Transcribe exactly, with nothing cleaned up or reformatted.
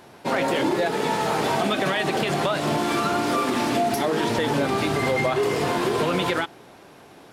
Right there. Yeah. I'm looking right at the kid's butt. I was just taping them people go by. Well, let me get around.